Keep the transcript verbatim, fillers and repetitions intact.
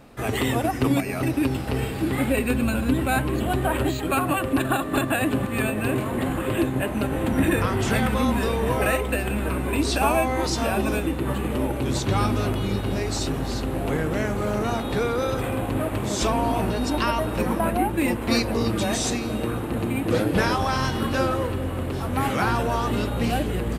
Tapi lumayan. Okay, do man Spaß. Spaß macht Name spielen. Das macht great. Ich schaue die andere. Discovered new places wherever I could. Saw that's out there for people to see. But now I know where I wanna be.